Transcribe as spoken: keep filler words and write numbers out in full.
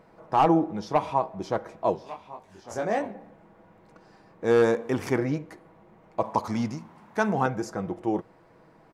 تعالوا نشرحها بشكل اوضح. زمان آه الخريج التقليدي كان مهندس، كان دكتور،